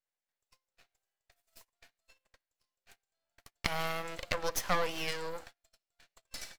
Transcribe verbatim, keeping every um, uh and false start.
and it will tell you